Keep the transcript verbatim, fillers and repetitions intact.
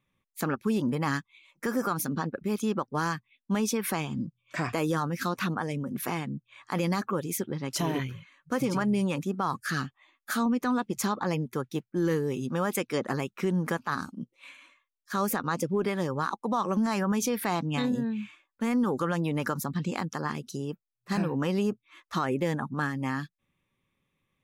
สำหรับผู้หญิงด้วยนะก็คือความสัมพันธ์ประเภทที่บอกว่าไม่ใช่แฟนแต่ยอมให้เขาทำอะไรเหมือนแฟนอันนี้น่ากลัวที่สุดเลยนะกิฟต์เพราะถึงวันนึงอย่างที่บอกค่ะเขาไม่ต้องรับผิดชอบอะไรในตัวกิฟต์เลยไม่ว่าจะเกิดอะไรขึ้นก็ตามเขาสามารถจะพูดได้เลยว่าก็บอกแล้วไงว่าไม่ใช่แฟนไงเพราะฉะนั้นหนูกำลังอยู่ในความสัมพันธ์ที่อันตรายกิฟต์ถ้าหนูไม่รีบถอยเดินออกมานะ